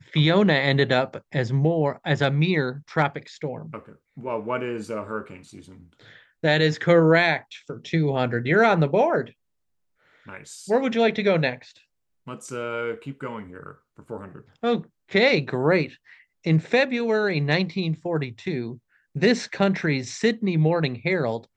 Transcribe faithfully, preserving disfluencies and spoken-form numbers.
Fiona ended up as more as a mere tropic storm. Okay. Well, what is uh, hurricane season? That is correct for two hundred. You're on the board. Nice. Where would you like to go next? Let's uh, keep going here for four hundred. Okay, great. In February nineteen forty-two, this country's Sydney Morning Herald